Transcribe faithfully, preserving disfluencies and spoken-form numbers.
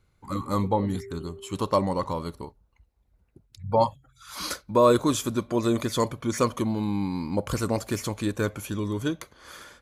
Un, un bon mix des deux. Je suis totalement d'accord avec toi. Bon, bah écoute, je vais te poser une question un peu plus simple que mon- ma précédente question qui était un peu philosophique.